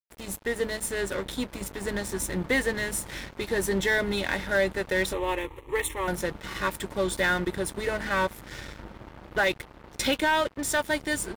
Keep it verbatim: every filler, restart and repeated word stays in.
these businesses or keep these businesses in business, because in Germany I heard that there's a lot of restaurants that have to close down because we don't have like takeout and stuff like this.